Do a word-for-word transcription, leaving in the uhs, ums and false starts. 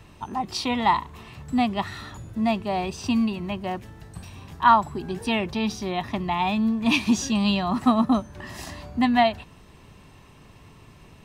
好了，吃了，那个那个心里那个懊悔的劲儿，真是很难形容。那么。